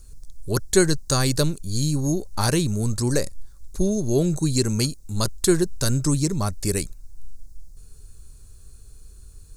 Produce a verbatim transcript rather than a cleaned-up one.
ஒற்றெழுத்தாய்தம் ஈஊ அரை மூன்றுள பூ ஓங்குயிர்மெய் மற்றெழுத் தன்றுயிர் மாத்திரை.